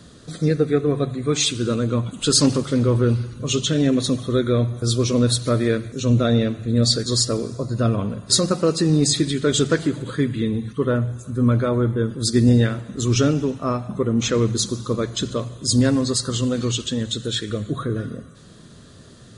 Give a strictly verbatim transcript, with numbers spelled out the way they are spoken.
Nie dowiodło wadliwości wydanego przez Sąd Okręgowy orzeczenia, mocą którego złożone w sprawie żądanie, wniosek został oddalony. Sąd Apelacyjny nie stwierdził także takich uchybień, które wymagałyby uwzględnienia z urzędu, a które musiałyby skutkować czy to zmianą zaskarżonego orzeczenia, czy też jego uchyleniem.